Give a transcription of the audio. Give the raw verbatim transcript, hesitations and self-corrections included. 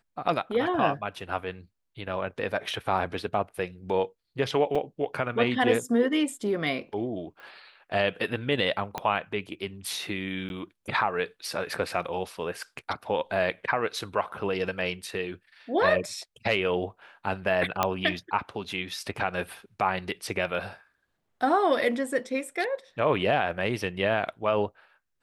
I, I, yeah. I can't imagine having, you know, a bit of extra fibre is a bad thing. But yeah, so what what, what kind of what made kind you... of smoothies do you make? Oh, um, at the minute I'm quite big into carrots. It's going to sound awful. This I put uh, carrots and broccoli are the main two. What? Uh, kale, and then I'll use apple juice to kind of bind it together. Oh, and does it taste good? Oh yeah, amazing. Yeah. Well,